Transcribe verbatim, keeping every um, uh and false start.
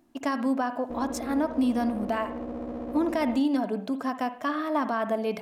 उनका बुबाको अचानक निधन हुँदा उनका दिनहरू दुःखका काला बादलले